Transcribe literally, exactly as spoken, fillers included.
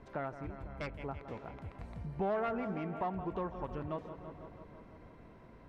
পুৰস্কাৰ আছিল এক লাখ টকা। বৰালি মীন পাম গোটৰ সৌজন্যত